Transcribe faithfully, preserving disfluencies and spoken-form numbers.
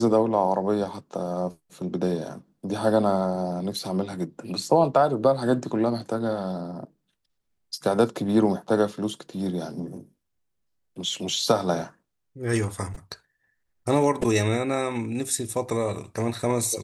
دولة عربية حتى في البداية، يعني دي حاجة أنا نفسي أعملها جدا. بس طبعا أنت عارف بقى الحاجات دي كلها محتاجة استعداد كبير ومحتاجة فلوس كتير، يعني مش مش سهلة يعني. ايوه فاهمك. انا برضو يعني انا نفسي الفتره كمان خمس